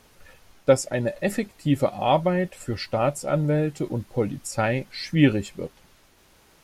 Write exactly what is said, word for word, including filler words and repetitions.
dass eine effektive Arbeit für Staatsanwälte und Polizei schwierig wird.